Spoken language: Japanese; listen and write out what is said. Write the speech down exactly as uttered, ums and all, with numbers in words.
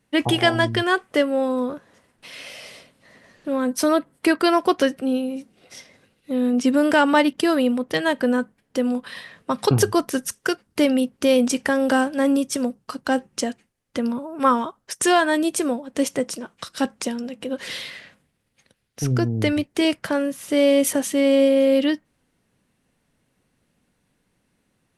る気がなくなっても、まあ、その曲のことに、うん、自分があまり興味持てなくなっても、まあ、コうん。ツコツ作ってみて、時間が何日もかかっちゃっても、まあ、普通は何日も私たちのはかかっちゃうんだけど、う作ってん。みて完成させる